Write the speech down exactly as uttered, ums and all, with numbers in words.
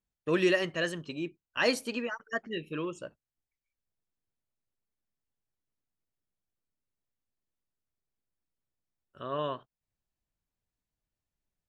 تقول لي لا انت لازم تجيب، عايز تجيب يا عم هات لي فلوسك. اه.